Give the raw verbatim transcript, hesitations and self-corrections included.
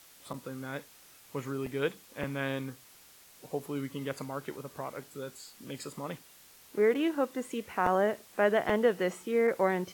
something that was really good, and then hopefully we can get to market with a product that makes us money. Where do you hope to see Pallet by the end of this year or in